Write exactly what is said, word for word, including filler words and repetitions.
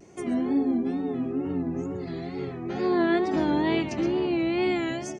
Mm-hmm. And my tears